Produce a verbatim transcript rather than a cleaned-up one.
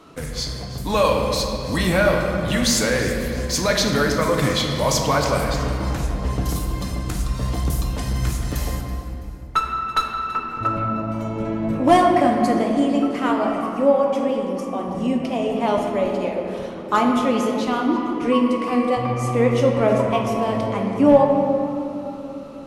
Lows, we help, you save. Selection varies by location, while supplies last. Welcome to the healing power of your dreams on U K Health Radio. I'm Teresa Chum, Dream Decoder, spiritual growth expert, and your